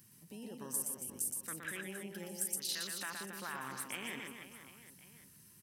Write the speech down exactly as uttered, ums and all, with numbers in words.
Beatable savings from premium gifts, show-stopping flowers, and